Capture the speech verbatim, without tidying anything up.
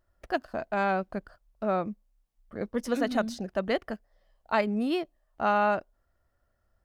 как, а, как а, противозачаточных mm-hmm. таблетках, они а,